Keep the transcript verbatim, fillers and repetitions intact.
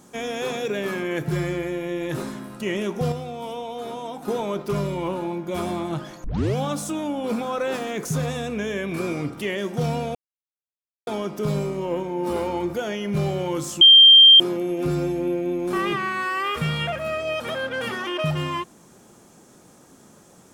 κι εγώ κοτρόγκα, όσου μωρέ ξένε μου κι εγώ κοτρόγκα ημώ σου.